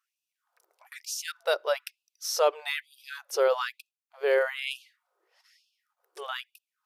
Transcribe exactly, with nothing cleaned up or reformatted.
I can get that, like, some neighborhoods are, like, very, like,